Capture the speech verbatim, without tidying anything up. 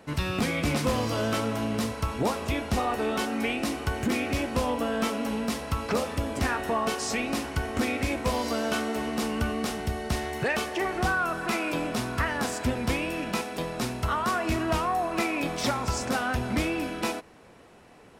Pretty woman, won't you pardon me? Pretty woman, couldn't help but see. Pretty woman, that you're lovely as can be. Are you lonely just like me?